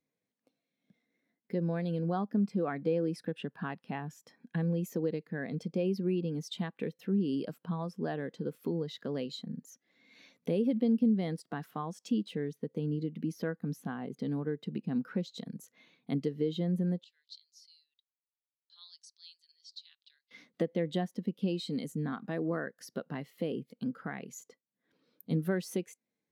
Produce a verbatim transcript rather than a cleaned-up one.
Good morning and welcome to our Daily Scripture Podcast. I'm Lisa Whitaker, and today's reading is chapter three of Paul's letter to the foolish Galatians. They had been convinced by false teachers that they needed to be circumcised in order to become Christians, and divisions in the church ensued. Paul explains in this chapter that their justification is not by works, but by faith in Christ. In verse six,